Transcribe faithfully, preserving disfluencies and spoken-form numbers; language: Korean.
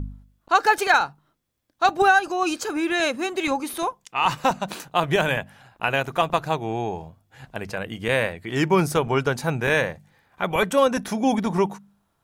아 깜짝이야. 아 뭐야 이거 이 차 왜 이래? 회원들이 여기 있어? 아, 아 미안해. 아 내가 또 깜빡하고. 아니 있잖아 이게 그 일본서 몰던 차인데 아 멀쩡한데 두고 오기도 그렇고